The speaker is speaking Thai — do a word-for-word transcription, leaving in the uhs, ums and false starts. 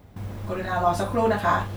กรุณารอสักครู่นะคะ